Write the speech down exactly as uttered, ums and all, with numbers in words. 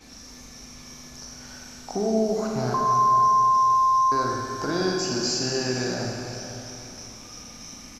Кухня, третья серия.